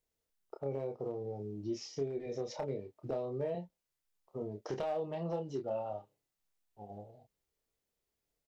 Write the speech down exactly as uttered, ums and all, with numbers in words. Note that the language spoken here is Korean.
그래, 그러면 니스에서 삼 일. 그 다음에, 그러면 그 다음 행선지가, 어,